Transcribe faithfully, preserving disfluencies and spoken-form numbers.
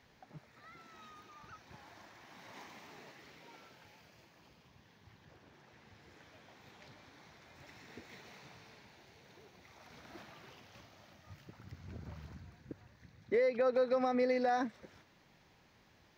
Yay, go, go, go, Mami Lila.